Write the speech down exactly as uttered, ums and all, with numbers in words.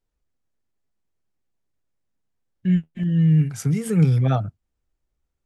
うん、うん、そう、ディズニーは、